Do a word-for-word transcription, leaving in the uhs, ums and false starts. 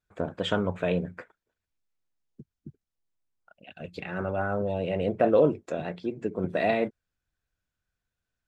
تشنج في عينك. يعني انا بقى، يعني انت اللي قلت اكيد كنت قاعد.